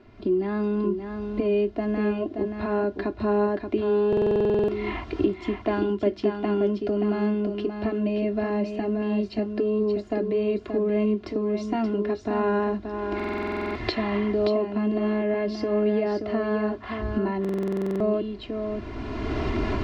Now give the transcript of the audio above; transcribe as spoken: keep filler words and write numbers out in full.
Inang tetanang upakapati ichitang pachitang tumang kipameva sami chatu sabe purentu sangkapa chando panaraso yatha manocho